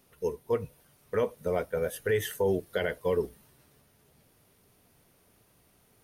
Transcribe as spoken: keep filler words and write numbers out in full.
Orkhon, prop de la que després fou Karakorum.